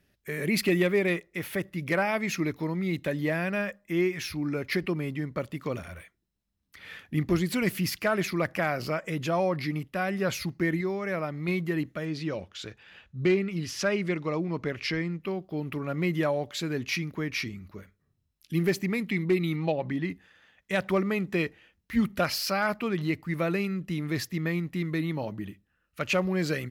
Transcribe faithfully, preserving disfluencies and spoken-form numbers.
eh, rischia di avere effetti gravi sull'economia italiana e sul ceto medio in particolare. L'imposizione fiscale sulla casa è già oggi in Italia superiore alla media dei paesi O C S E, ben il sei virgola uno per cento contro una media O C S E del cinque virgola cinque per cento. L'investimento in beni immobili è attualmente più tassato degli equivalenti investimenti in beni mobili. Facciamo un esempio.